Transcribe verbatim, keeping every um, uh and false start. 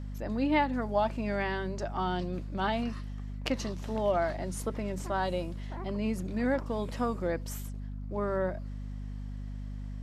And we had her walking around on my kitchen floor and slipping and sliding, and these Miracle toe grips were